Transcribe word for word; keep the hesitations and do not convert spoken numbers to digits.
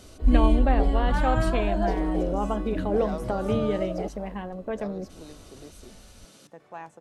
น้องแบบว่าชอบแชร์มาหรือว่าบางทีเขาลงสตอรี่อะไรอย่างเงี้ยใช่ไหมคะแล้วมันก็จะมี